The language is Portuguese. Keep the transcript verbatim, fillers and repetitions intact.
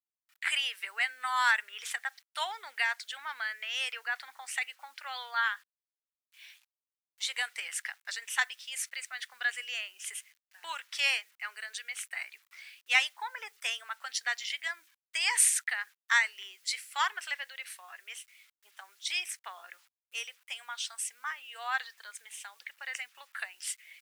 incrível, enorme. Ele se adaptou no gato de uma maneira e o gato não consegue controlar. Gigantesca. A gente sabe que isso, principalmente com brasilienses. Por quê? É um grande mistério. E aí, como ele tem uma quantidade gigantesca ali de formas leveduriformes, então de esporo, ele tem uma chance maior de transmissão do que, por exemplo, cães.